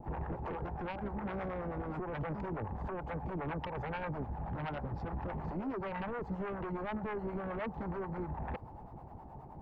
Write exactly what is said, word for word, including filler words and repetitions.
Este barrio estuvo tranquilo, estuvo tranquilo, nunca pasó nada que llama la atención. Sí, de todas maneras, si yo vengo llegando, llegué en el auto y veo que